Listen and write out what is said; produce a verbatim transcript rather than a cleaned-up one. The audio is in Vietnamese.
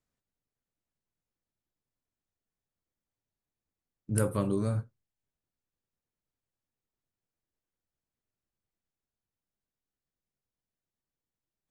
Dạ vâng, đúng rồi.